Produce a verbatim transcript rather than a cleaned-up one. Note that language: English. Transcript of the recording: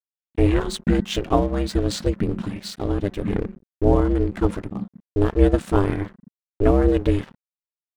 A housebed should always have a sleeping place allotted to him, warm and comfortable, not near the fire, nor in the damp.